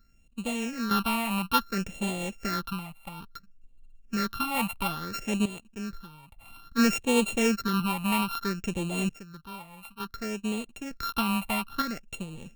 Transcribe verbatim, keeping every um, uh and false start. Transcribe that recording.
Then we die on a different hill far to my fate. My college bars had not been called, and the school tradesmen who administered to the wants of the boys were told not to extend their credit to me.